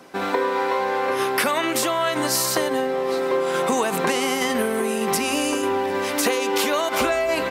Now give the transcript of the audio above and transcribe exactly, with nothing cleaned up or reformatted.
Come join the sinners who have been